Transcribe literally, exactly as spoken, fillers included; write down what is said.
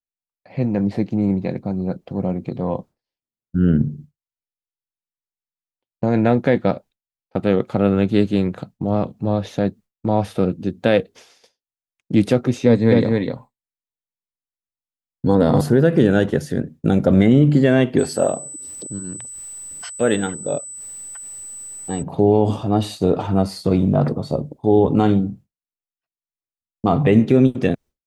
変な無責任みたいな感じなところあるけど、うん。な何回か、例えば体の経験か、ま、回したい、回すと絶対癒着し始めるよ。まだ、それだけじゃない気がするね。なんか免疫じゃないけどさ、やうん。っぱりなんか、何、こう話すと、話すといいなとかさ、こう、何、まあ勉強みたいな